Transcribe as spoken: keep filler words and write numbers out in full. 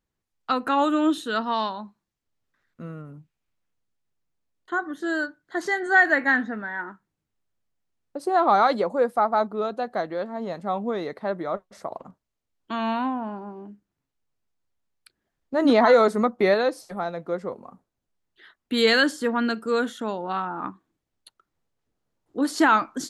哦，高中时候，嗯，他不是，他现在在干什么呀？他现在好像也会发发歌，但感觉他演唱会也开的比较少了。哦，那你还有什么别的喜欢的歌手吗？别的喜欢的歌手啊，我想